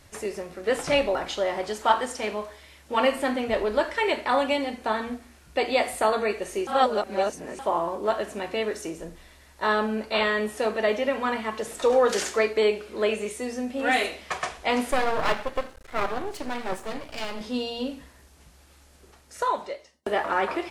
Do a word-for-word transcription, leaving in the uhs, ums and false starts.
Susan, for this table, actually. I had just bought this table. Wanted something that would look kind of elegant and fun, but yet celebrate the season. I love fall. It's my favorite season. Um, and so, but I didn't want to have to store this great big Lazy Susan piece. Right. And so I put the problem to my husband, and he solved it so that I could